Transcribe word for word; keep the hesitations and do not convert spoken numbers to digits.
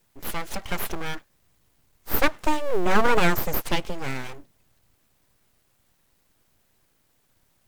says the customer, something no one else is taking on.